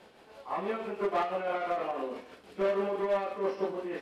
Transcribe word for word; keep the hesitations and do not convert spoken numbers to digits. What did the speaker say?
আমিও কিন্তু বাগানের এলাকার মানুষ, জন্মদুয়া রাষ্ট্রপতি